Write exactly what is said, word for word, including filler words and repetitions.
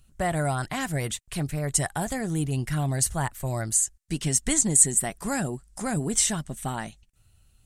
better on average compared to other leading commerce platforms. Because businesses that grow, grow with Shopify.